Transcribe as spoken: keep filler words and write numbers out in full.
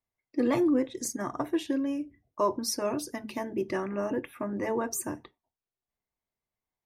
The language is now officially open source and can be downloaded from their website.